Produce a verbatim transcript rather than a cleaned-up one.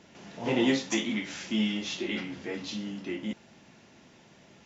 Then they use they eat with fish, they eat with veggie, they eat